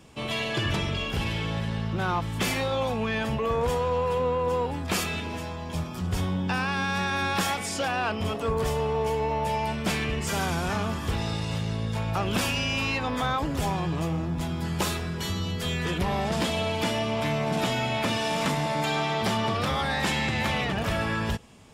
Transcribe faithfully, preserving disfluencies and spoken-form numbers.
Now feel the wind blow outside my door. Meantime, I'm leaving my woman at home.